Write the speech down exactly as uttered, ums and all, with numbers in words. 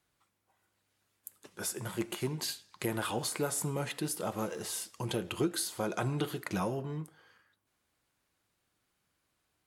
das innere Kind gerne rauslassen möchtest, aber es unterdrückst, weil andere glauben,